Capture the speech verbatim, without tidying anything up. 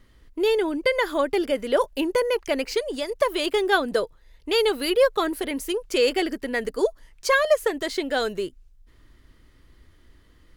నేను ఉంటున్న హోటల్ గదిలో ఇంటర్నెట్ కనెక్షన్ ఎంత వేగంగా ఉందో, నేను వీడియో కాన్ఫరెన్సింగ్ చేయగలుగుతున్నందుకు చాలా సంతోషంగా ఉంది.